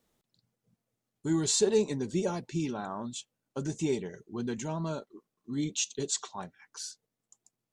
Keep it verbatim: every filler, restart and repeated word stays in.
We were sitting in the V I P lounge of the theatre when the drama reached its climax.